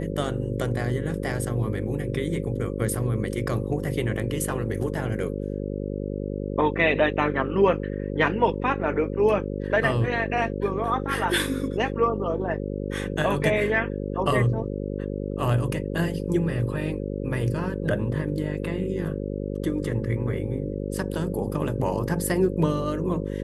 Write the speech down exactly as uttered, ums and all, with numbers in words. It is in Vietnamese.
Cái tên tên tao với lớp tao, xong rồi mày muốn đăng ký gì cũng được, rồi xong rồi mày chỉ cần hú tao, khi nào đăng ký xong là mày hú tao là được. Ok, đây tao nhắn luôn, nhắn một phát là được luôn. Đây này, đây, đây, vừa gõ phát là dép luôn rồi này. À, ok, okay nhá, ok ờ. thôi. Rồi ok, ê, nhưng mà khoan, mày có định tham gia cái uh, chương trình thiện nguyện sắp tới của câu lạc bộ Thắp Sáng Ước Mơ đúng không?